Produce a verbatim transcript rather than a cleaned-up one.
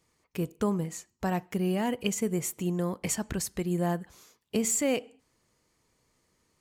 que tomes para crear ese destino, esa prosperidad, ese